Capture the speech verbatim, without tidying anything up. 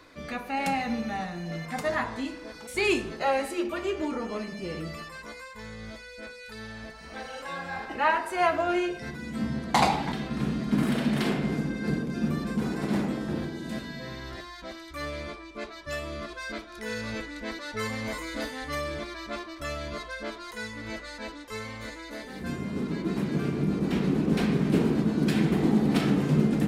Caffè... Mh, caffè latti? Sì, eh, sì, poi di burro volentieri. Grazie a voi.